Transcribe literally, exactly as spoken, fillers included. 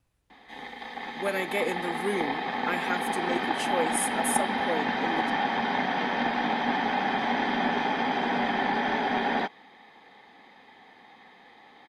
when I get in the room, I have to make a choice at some point in the